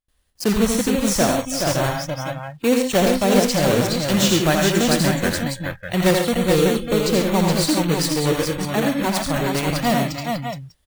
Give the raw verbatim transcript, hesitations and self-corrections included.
Simplicity itself, said I. Here's dressed by his tailors, and she by her dressmaker, and dressed for the day, they take home a suitcase full of every house party they attend.